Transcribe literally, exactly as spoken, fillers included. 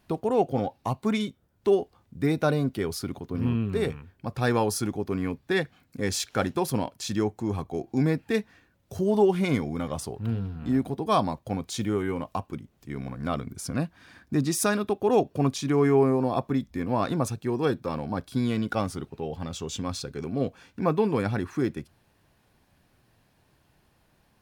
ところをこのアプリとデータ連携をすることによって、まあ、対話をすることによって、えー、しっかりとその治療空白を埋めて行動変容を促そうということが、まあ、この治療用のアプリっていうものになるんですよね。で実際のところこの治療用のアプリっていうのは今先ほど言ったあの、まあ、禁煙に関することをお話をしましたけども、今どんどんやはり増えてきて